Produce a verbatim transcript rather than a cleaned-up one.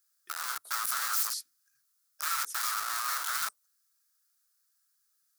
Yani konferans, evet yani anlamda